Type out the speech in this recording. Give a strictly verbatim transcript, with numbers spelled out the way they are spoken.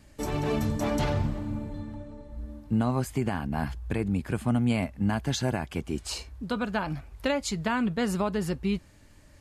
Novosti dana. Pred mikrofonom je Nataša Raketić. Dobar dan. Treći dan bez vode za piće